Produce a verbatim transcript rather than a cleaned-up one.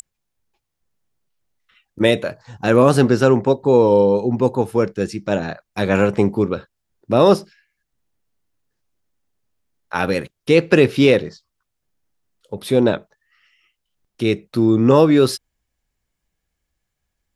Meta. A ver, vamos a empezar un poco, un poco fuerte, así para agarrarte en curva. Vamos. A ver, ¿qué prefieres? Opción A, que tu novio